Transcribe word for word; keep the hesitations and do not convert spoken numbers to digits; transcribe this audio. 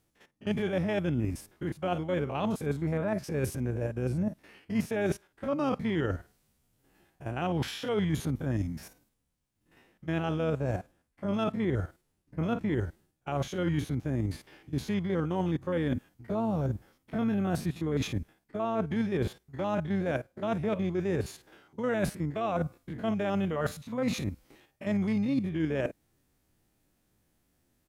into the heavenlies, which, by the way, the Bible says we have access into that, doesn't it? He says, come up here, and I will show you some things. Man, I love that. Come up here. Come up here. I'll show you some things. You see, we are normally praying, God, come into my situation. God, do this. God, do that. God, help me with this. We're asking God to come down into our situation, and we need to do that.